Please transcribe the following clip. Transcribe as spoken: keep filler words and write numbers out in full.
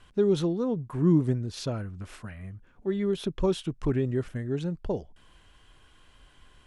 There was a little groove in the side of the frame where you were supposed to put in your fingers and pull.